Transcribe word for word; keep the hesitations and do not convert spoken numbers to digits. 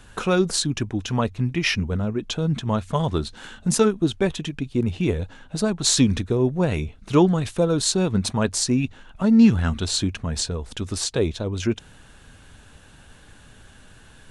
clothes suitable to my condition when I returned to my father's, and so it was better to begin here, as I was soon to go away, that all my fellow servants might see I knew how to suit myself to the state I was returning.